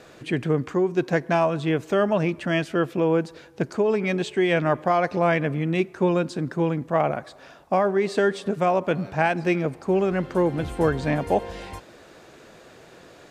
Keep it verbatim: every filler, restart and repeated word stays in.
To improve the technology of thermal heat transfer fluids, the cooling industry, and our product line of unique coolants and cooling products. Our research, development, and patenting of coolant improvements, for example,